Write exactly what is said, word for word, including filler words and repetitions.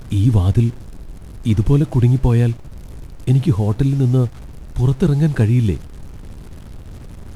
ഈ വാതിൽ ഇതുപോലെ കുടുങ്ങിപ്പോയാൽ എനിക്ക് ഹോട്ടലിൽ നിന്ന് പുറത്തിറങ്ങാൻ കഴിയില്ലേ?